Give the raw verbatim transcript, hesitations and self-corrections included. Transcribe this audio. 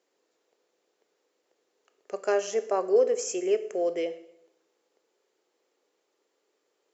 покажи погоду в селе поды